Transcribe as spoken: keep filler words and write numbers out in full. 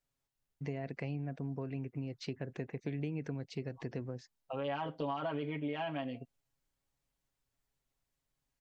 दे यार, कहीं ना तुम बॉलिंग इतनी अच्छी करते थे, फील्डिंग ही तुम अच्छी करते थे बस। अबे यार तुम्हारा विकेट लिया है मैंने।